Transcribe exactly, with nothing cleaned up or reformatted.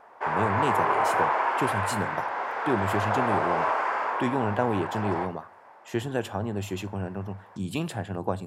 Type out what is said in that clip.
没有内在联系的就算技能吧，对我们学生真的有用吗？对用人单位也真的有用吗？学生在常年的学习过程当中已经产生了惯性